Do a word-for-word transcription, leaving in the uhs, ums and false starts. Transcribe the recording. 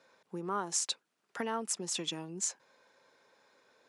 We must. Pronounce, Mister Jones.